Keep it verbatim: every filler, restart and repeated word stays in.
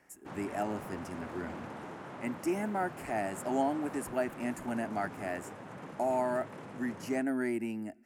the elephant in the room. And Dan Marquez, along with his wife Antoinette Marquez, are regenerating